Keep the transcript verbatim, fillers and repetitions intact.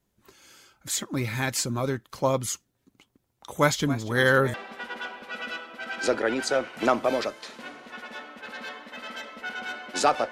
I've certainly had some other clubs question where. За граница нам поможет. Запад